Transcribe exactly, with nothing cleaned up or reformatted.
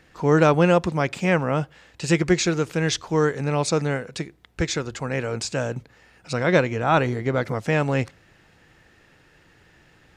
court. I went up with my camera to take a picture of the finished court, and then all of a sudden there, I took a picture of the tornado instead. I was like, I got to get out of here, get back to my family.